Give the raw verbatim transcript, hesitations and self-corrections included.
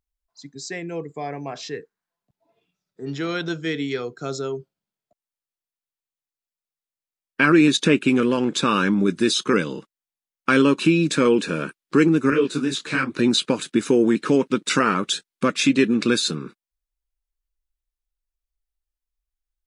so you can stay notified on my shit. Enjoy the video, cuzzo. Ari is taking a long time with this grill. I low-key told her, bring the grill to this camping spot before we caught the trout, but she didn't listen.